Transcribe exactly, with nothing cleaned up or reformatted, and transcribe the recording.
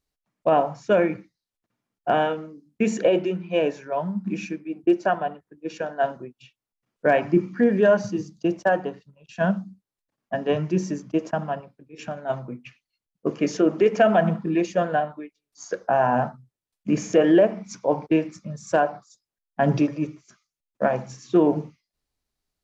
Wow, sorry. Um, this heading here is wrong. It should be data manipulation language, right? The previous is data definition, and then this is data manipulation language. Okay, so data manipulation language is uh, the select, update, insert, and delete, right? So